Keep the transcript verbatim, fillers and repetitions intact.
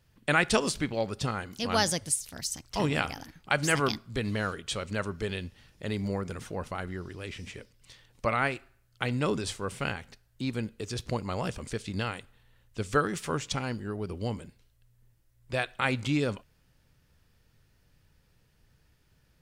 And I tell this to people all the time. It was like this first like, time oh, yeah. together. I've never second. been married, so I've never been in any more than a four or five year relationship. But I, I know this for a fact. Even at this point in my life, I'm fifty-nine. The very first time you're with a woman, that idea of